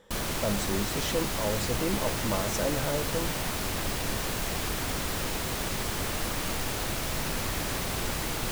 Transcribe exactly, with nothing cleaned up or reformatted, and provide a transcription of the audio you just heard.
Französischen außerdem auf Maßeinheiten